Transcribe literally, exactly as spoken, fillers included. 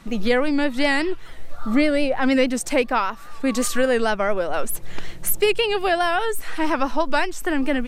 The year we moved in, really, I mean, they just take off. We just really love our willows. Speaking of willows, I have a whole bunch that I'm gonna be